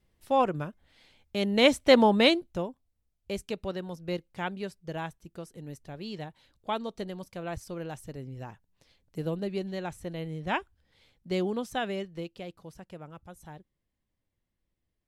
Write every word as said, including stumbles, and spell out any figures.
forma, en este momento es que podemos ver cambios drásticos en nuestra vida cuando tenemos que hablar sobre la serenidad. ¿De dónde viene la serenidad? De uno saber de que hay cosas que van a pasar